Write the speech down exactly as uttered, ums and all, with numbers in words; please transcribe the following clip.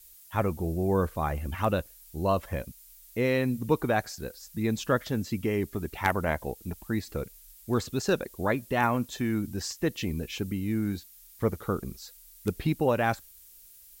how to glorify him, how to love him. In the book of Exodus, the instructions he gave for the tabernacle and the priesthood were specific, right down to the stitching that should be used for the curtains. The people had asked,